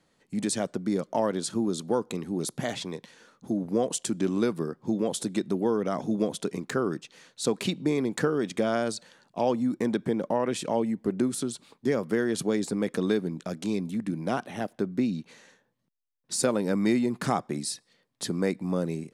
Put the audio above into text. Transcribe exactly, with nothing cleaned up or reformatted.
You just have to be an artist who is working, who is passionate, who wants to deliver, who wants to get the word out, who wants to encourage. So keep being encouraged, guys. All you independent artists, all you producers, there are various ways to make a living. Again, you do not have to be selling a million copies to make money